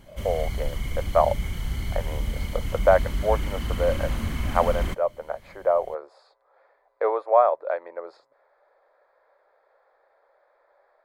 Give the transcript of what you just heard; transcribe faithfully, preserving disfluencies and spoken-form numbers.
whole game, it felt. I mean, just the, the back and forthness of it and how it ended up in that shootout was, it was wild. I mean, it was,